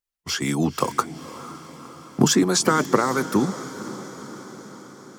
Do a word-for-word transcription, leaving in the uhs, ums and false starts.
útok. Musíme stáť práve tu?